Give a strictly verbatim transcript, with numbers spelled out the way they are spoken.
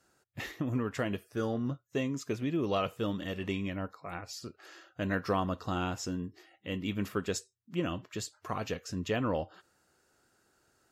when we're trying to film things, because we do a lot of film editing in our class, in our drama class, and, and even for just, you know, just projects in general.